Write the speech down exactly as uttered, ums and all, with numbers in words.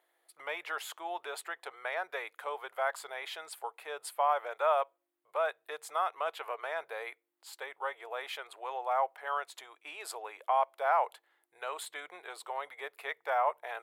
major school district to mandate COVID vaccinations for kids five and up, but it's not much of a mandate. State regulations will allow parents to easily opt out. No student is going to get kicked out, and